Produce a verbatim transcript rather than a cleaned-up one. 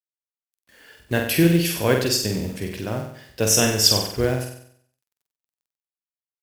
Natürlich freut es den Entwickler, dass seine Software